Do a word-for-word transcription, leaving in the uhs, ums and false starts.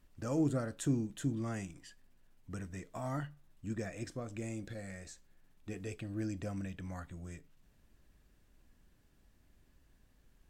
Those are the two two lanes. But if they are, you got Xbox Game Pass that they can really dominate the market with.